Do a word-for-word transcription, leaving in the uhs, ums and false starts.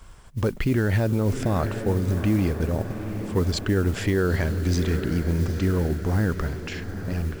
But Peter had no thought for the beauty of it all, for the spirit of fear had visited even the dear old briar patch, and